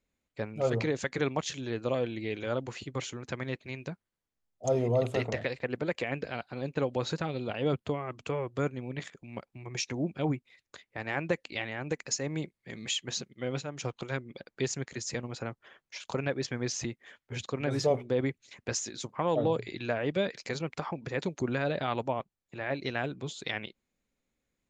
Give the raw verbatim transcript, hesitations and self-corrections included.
كان ايوه فاكر فاكر الماتش اللي درا اللي اللي غلبوا فيه برشلونة ثمانية اثنين ده. ايوه ايوه انت انت فاكره. خلي بالك عند انا انت لو بصيت على اللعيبه بتوع بتوع بايرن ميونخ، هم هم مش نجوم قوي. يعني عندك يعني عندك اسامي مش مش مثلا مش هتقارنها باسم كريستيانو مثلا، مش هتقارنها باسم ميسي، مش هتقارنها باسم بالظبط. مبابي. بس سبحان الله ايوه اللعيبه الكاريزما بتاعهم بتاعتهم كلها لايقه على بعض. العيال العيال بص يعني،